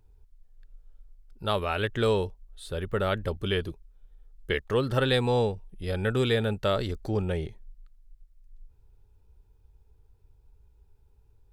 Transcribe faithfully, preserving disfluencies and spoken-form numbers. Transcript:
నా వాలెట్లో సరిపడా డబ్బు లేదు, పెట్రోల్ ధరలేమో ఎన్నడూ లేనంత ఎక్కువున్నాయి.